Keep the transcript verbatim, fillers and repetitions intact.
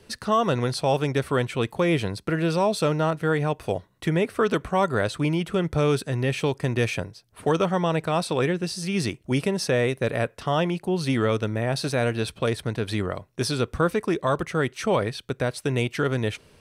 It's common when solving differential equations, but it is also not very helpful. To make further progress, we need to impose initial conditions. For the harmonic oscillator, this is easy. We can say that at time equals zero, the mass is at a displacement of zero. This is a perfectly arbitrary choice, but that's the nature of initial